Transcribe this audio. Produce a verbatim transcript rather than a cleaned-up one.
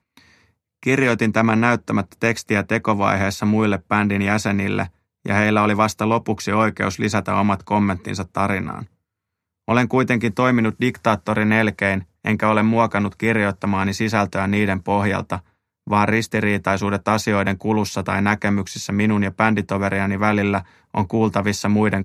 Kirjoitin tämän näyttämättä tekstiä tekovaiheessa muille bändin jäsenille, ja heillä oli vasta lopuksi oikeus lisätä omat kommenttinsa tarinaan. Olen kuitenkin toiminut diktaattorin elkein, enkä ole muokannut kirjoittamaani sisältöä niiden pohjalta, vaan ristiriitaisuudet asioiden kulussa tai näkemyksissä minun ja bänditoveriani välillä on kuultavissa muiden